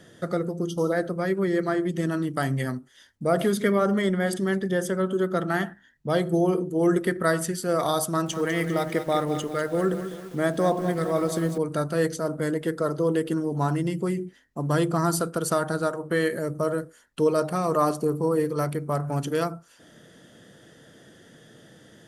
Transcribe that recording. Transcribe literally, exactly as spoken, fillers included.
कल को कुछ हो रहा है तो भाई वो ई एम आई भी देना नहीं पाएंगे हम। बाकी उसके बाद में इन्वेस्टमेंट जैसे अगर तुझे करना है भाई, गोल्ड गोल्ड के प्राइसेस आसमान छू रहे हैं, एक लाख के पार हो चुका है गोल्ड। मैं तो अपने घर वालों से भी बोलता था एक साल पहले के कर दो, लेकिन वो मानी नहीं कोई। अब भाई कहाँ सत्तर साठ हजार रुपये पर तोला था और आज देखो एक लाख के पार पहुंच गया।